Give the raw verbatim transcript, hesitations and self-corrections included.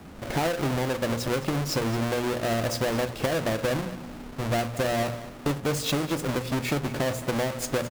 Apparently none of them is working, so you may uh, as well not care about them. But uh, if this changes in the future because the mods get